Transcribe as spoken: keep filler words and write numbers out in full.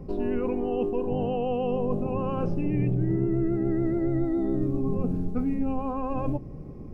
Sur mon front taciturne, viens